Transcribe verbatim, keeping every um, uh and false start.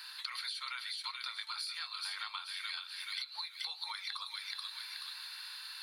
Profesora, le importa demasiado la gramática y muy poco el contenido.